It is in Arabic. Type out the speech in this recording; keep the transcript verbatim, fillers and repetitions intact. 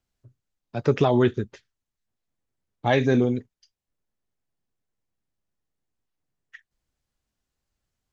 هتطلع worth it. عايزه لون.